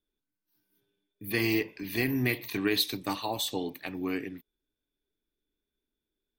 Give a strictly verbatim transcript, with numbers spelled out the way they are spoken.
They then met the rest of the household and were invited.